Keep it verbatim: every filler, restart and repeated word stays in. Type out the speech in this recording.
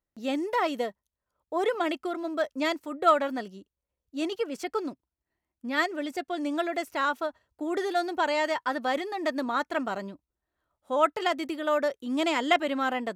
എന്താ ഇത്? ഒരു മണിക്കൂർ മുമ്പ് ഞാൻ ഫുഡ് ഓർഡർ നൽകി, എനിക്ക് വിശക്കുന്നു. ഞാൻ വിളിച്ചപ്പോൾ നിങ്ങളുടെ സ്റ്റാഫ് കൂടുതലൊന്നും പറയാതെ അത് വരുന്നുണ്ടെന്ന് മാത്രം പറഞ്ഞു. ഹോട്ടൽ അതിഥികളോട് ഇങ്ങനെയല്ല പെരുമാറേണ്ടത്.